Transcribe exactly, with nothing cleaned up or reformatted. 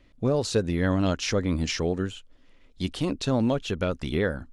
"Well," said the aeronaut, shrugging his shoulders, "you can't tell much about the air,